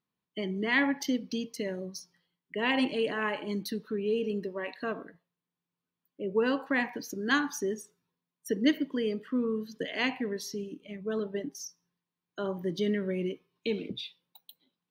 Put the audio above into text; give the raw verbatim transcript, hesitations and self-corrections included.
and narrative details guiding A I into creating the right cover. A well-crafted synopsis significantly improves the accuracy and relevance of the generated image.